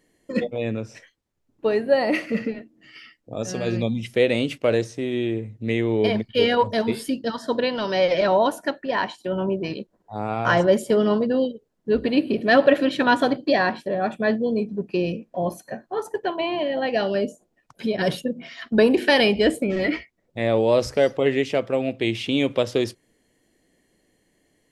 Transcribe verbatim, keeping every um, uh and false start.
pelo menos. Pois é. Nossa, mas o nome diferente, parece meio, É, porque meio é, o- é, o, francês. si- é o sobrenome, é, é Oscar Piastri o nome dele. Ah, Aí vai ser o nome do, do periquito. Mas eu prefiro chamar só de Piastra. Eu acho mais bonito do que Oscar. Oscar também é legal, mas Piastra, bem diferente assim, né? é, o Oscar pode deixar para um peixinho, para sua